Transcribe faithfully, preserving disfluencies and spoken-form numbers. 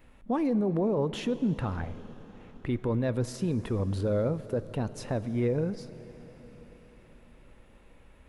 Why in the world shouldn't I? People never seem to observe that cats have ears.